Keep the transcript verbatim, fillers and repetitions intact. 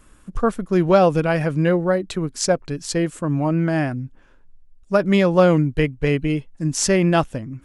perfectly well that I have no right to accept it save from one man. Let me alone, big baby, and say nothing.